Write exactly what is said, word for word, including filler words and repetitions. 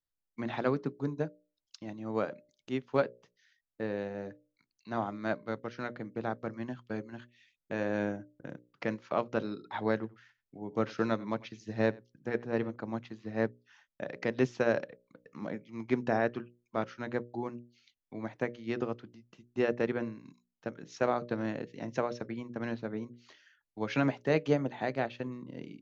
من حلاوة الجون ده، يعني هو جه في وقت آآ نوعًا ما ب برشلونة كان بيلعب بايرن ميونخ، بايرن ميونخ آآ كان في أفضل أحواله، وبرشلونة بماتش الذهاب ده تقريبًا كان ماتش الذهاب، آآ كان لسه م الجيم تعادل، برشلونة جاب جون ومحتاج يضغط ودي دي الدقيقة تقريبًا تم سبعة وتما يعني سبعة وسبعين، تمانية وسبعين وبرشلونة محتاج يعمل حاجة عشان